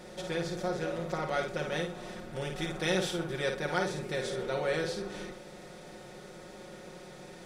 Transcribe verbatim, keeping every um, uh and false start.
e fazendo um trabalho também muito intenso, eu diria até mais intenso da U E S,